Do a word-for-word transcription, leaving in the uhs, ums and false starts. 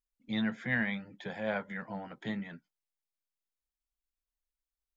interfering to have your own opinion.